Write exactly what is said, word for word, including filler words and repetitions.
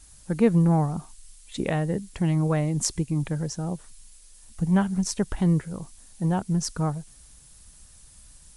Forgive Nora," she added, turning away and speaking to herself, "but not Mister Pendril, and not Miss Garth."